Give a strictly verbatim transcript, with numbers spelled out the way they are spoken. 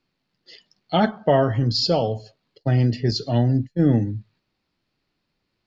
Akbar himself planned his own tomb.